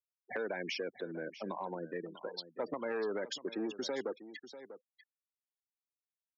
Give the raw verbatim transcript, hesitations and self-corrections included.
paradigm shift in the, in the online dating space. That's not my area of expertise per se, but